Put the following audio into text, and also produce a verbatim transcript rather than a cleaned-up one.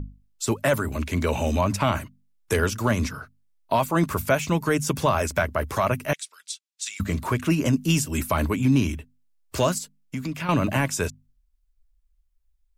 so everyone can go home on time. There's Grainger, offering professional-grade supplies backed by product experts so you can quickly and easily find what you need. Plus, you can count on access